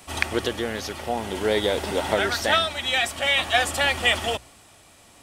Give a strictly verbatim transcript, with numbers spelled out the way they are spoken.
What they're doing is they're pulling the rig out to the harder sand. They were telling me the S ten can't pull.